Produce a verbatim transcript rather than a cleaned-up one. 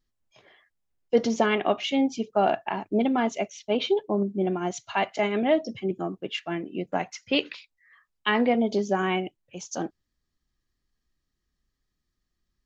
For design options, you've got uh, minimize excavation or minimize pipe diameter, depending on which one you'd like to pick. I'm going to design based on